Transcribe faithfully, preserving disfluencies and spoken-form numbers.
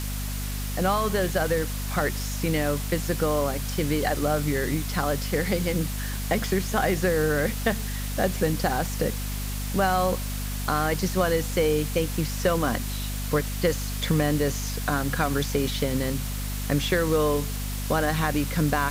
And all of those other parts, you know, physical activity. I love your utilitarian exerciser. That's fantastic. Well, uh, I just want to say thank you so much for this tremendous um, conversation. And I'm sure we'll want to have you come back